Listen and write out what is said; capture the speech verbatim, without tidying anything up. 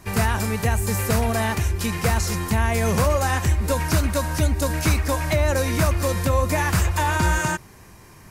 踏み出せそうな気がしたよほらドクンドクンと聞こえる横動画